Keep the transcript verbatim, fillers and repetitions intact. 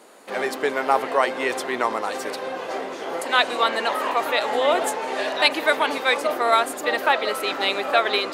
And it's been another great year to be nominated. Tonight we won the Not-for-Profit Award. Thank you for everyone who voted for us. It's been a fabulous evening. We thoroughly enjoyed it.